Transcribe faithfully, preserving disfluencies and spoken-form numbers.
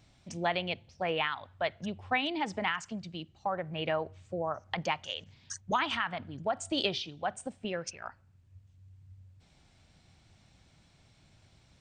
letting it play out. But Ukraine has been asking to be part of NATO for a decade. Why haven't we? What's the issue? What's the fear here?